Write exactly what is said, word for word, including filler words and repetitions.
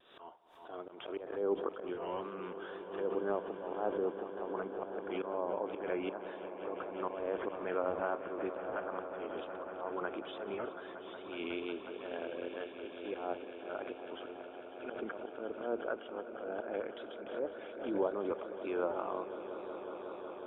No, em sabia greu perquè jo feia volia el futbol, he portat alguna importa que jo els agraïa, però que no és la meva prioritat ara mateix, és portar algun equip sènior i eh, hi ha aquesta possibilitat. No tinc cap oferta, et soc sincer, i bueno, jo a partir del